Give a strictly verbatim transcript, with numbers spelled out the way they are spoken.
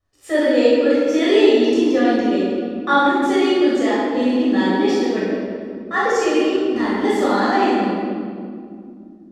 സിറിലെ ഒരു ചെറിയ ഈറ്റിംഗ് ജോയിന്റിലെ അമൃത്സരി കുൽച്ച എനിക്ക് നല്ല ഇഷ്ടപ്പെട്ടു. അത് ശരിക്കും നല്ല സ്വാദായിരുന്നു.